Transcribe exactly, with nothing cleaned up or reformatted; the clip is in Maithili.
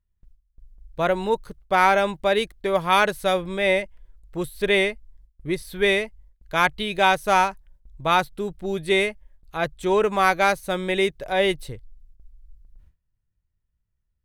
प्रमुख पारम्परिक त्योहारसभमे पुस्स्रे, विशुवे, काटी गासा, बास्तु पुजे आ चोर मागा सम्मिलित अछि।